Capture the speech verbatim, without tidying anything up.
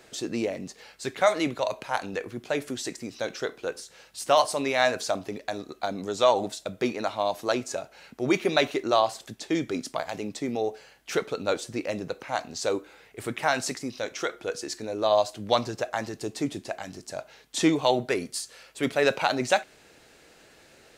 at the end. So currently we've got a pattern that if we play through sixteenth note triplets, starts on the end of something and um, resolves a beat and a half later. But we can make it last for two beats by adding two more triplet notes to the end of the pattern. So if we count sixteenth note triplets, it's going to last one to ta anta ta, two to ta anta ta, two whole beats. So we play the pattern exactly.